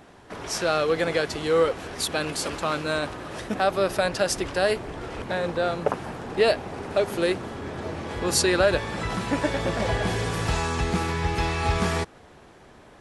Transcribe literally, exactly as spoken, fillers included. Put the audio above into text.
So we're going to go to Europe, spend some time there, have a fantastic day, and um, yeah, hopefully we'll see you later.